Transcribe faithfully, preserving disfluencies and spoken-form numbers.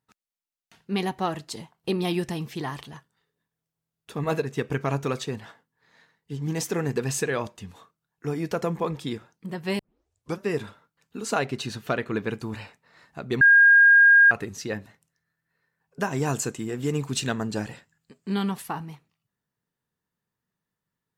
Me la porge e mi aiuta a infilarla. Tua madre ti ha preparato la cena. Il minestrone deve essere ottimo. L'ho aiutata un po' anch'io. Davvero? Davvero. Lo sai che ci so fare con le verdure. Abbiamo insieme. Dai, alzati e vieni in cucina a mangiare. Non ho fame.